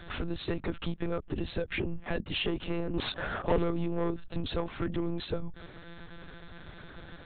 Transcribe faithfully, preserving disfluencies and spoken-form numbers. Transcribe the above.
for the sake of keeping up the deception, had to shake hands, although he loathed himself for doing so.